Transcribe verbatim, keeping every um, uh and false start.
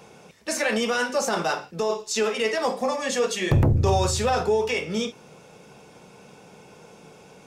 ですからにばんとさんばんどっちを入れてもこの文章中動詞は合計に